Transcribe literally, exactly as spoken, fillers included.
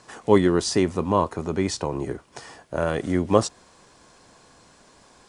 or you receive the mark of the beast on you. Uh, you must